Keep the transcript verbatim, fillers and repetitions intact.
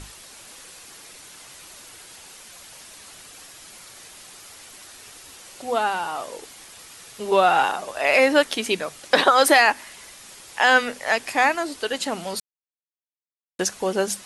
Wow, wow, eso aquí sí no. O sea, am, acá nosotros le echamos cosas